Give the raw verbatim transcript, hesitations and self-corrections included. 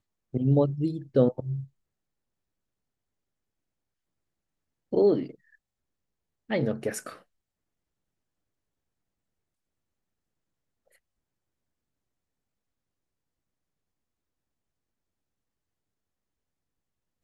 Ni modito. Uy, ay no, qué asco.